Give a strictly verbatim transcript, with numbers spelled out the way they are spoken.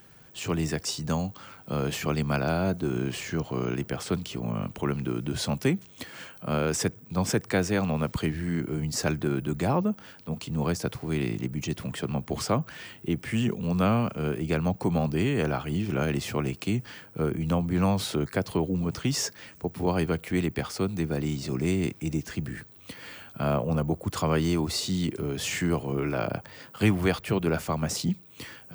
sur les accidents, euh, sur les malades, euh, sur euh, les personnes qui ont un problème de, de santé. Euh, cette, dans cette caserne, on a prévu une salle de, de garde, donc il nous reste à trouver les, les budgets de fonctionnement pour ça. Et puis on a euh, également commandé, elle arrive, là elle est sur les quais, euh, une ambulance quatre roues motrices pour pouvoir évacuer les personnes des vallées isolées et des tribus. Euh, on a beaucoup travaillé aussi euh, sur la réouverture de la pharmacie.